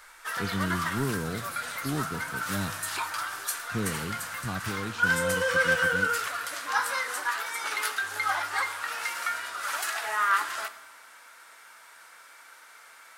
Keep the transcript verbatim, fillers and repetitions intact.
is in a rural school district. Now, clearly, population not as significant.